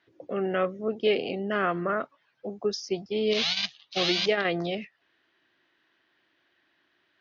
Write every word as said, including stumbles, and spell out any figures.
unavuge inama ugusigiye mu bijyanye